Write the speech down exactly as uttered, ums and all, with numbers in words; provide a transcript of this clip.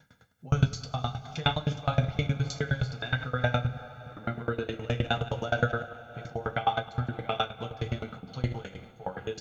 was uh, challenged by the king of Assyria, Sennacherib. Remember, they laid out the letter before God, turned to God, and looked to him completely for his